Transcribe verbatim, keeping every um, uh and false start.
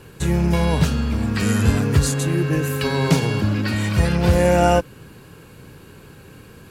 You more than I missed you before, and where I'll